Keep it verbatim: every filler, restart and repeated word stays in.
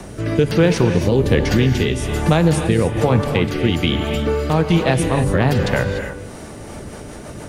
The threshold voltage ranges minus zero point eight three volts. R D S on parameter.